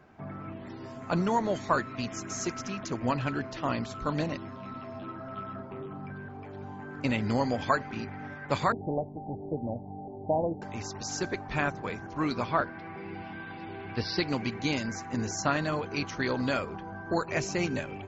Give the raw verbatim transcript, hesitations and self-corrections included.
A normal heart beats sixty to one hundred times per minute. In a normal heartbeat, the heart's electrical signal follows a specific pathway through the heart. The signal begins in the sinoatrial node, or S A node.